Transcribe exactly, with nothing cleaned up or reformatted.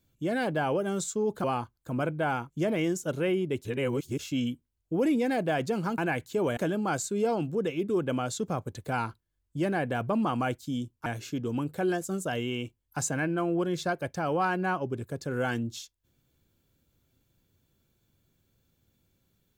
yana da waɗansu kama kamar da yanayin tsirrai da ke kewaye shi. Wurin yana da jan hankali, ana kewaye hankalin masu yawon buɗe ido da masu fafutuka. Yana da ban mamaki a yashi domin kallon tsuntsaye a sanannen wurin shakatawa na Obudu Cattle Ranch.